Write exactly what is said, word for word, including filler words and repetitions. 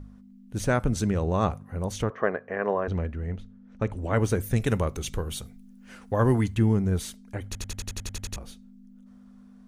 This happens to me a lot, right? I'll start trying to analyze my dreams. Like, why was I thinking about this person? Why were we doing this activity?